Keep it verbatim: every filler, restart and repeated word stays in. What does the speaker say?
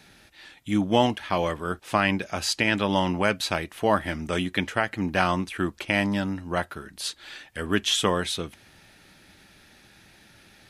You won't, however, find a standalone website for him, though you can track him down through Canyon Records, a rich source of